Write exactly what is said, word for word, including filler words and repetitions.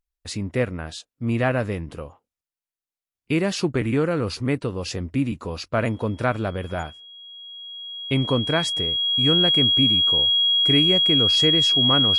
internas, mirar adentro. Era superior a los métodos empíricos para encontrar la verdad. En contraste, Ion Locke empírico, creía que los seres humanos